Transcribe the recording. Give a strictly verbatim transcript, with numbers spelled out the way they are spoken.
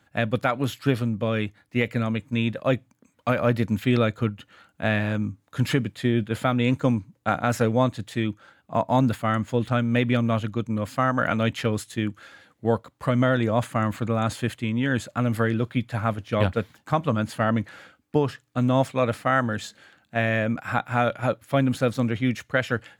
uh, but that was driven by the economic need. I I, I didn't feel I could um, contribute to the family income uh, as I wanted to uh, on the farm full time. Maybe I'm not a good enough farmer, and I chose to work primarily off farm for the last fifteen years, and I'm very lucky to have a job yeah. that complements farming. But an awful lot of farmers um, ha, ha, ha find themselves under huge pressure